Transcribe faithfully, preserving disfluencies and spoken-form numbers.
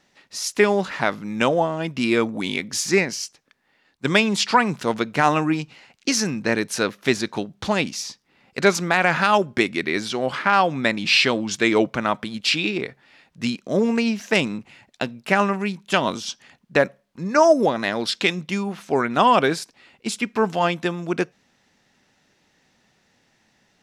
still have no idea we exist. The main strength of a gallery isn't that it's a physical place. It doesn't matter how big it is or how many shows they open up each year. The only thing a gallery does that no one else can do for an artist is to provide them with a